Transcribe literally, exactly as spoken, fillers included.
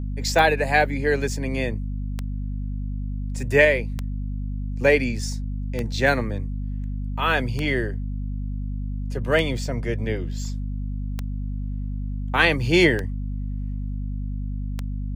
Excited to have you here listening in. Today, ladies and gentlemen, I'm here to bring you some good news. I am here